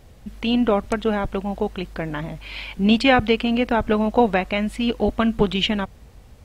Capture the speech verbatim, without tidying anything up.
तीन डॉट पर जो है आप लोगों को क्लिक करना है। नीचे आप देखेंगे तो आप लोगों को वैकेंसी ओपन पोजीशन